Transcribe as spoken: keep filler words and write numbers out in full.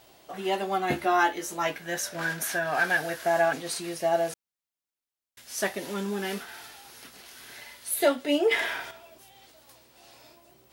The other one I got is like this one, so I might whip that out and just use that as a second one when I'm soaping.